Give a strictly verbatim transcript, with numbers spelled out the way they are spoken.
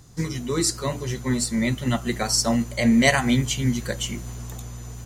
O termo de dois campos de conhecimento na aplicação é meramente indicativo.